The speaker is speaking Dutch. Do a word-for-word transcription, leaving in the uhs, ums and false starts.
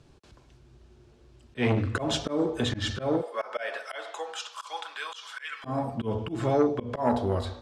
Een kansspel is een spel waarbij de uitkomst grotendeels of helemaal door toeval bepaald wordt.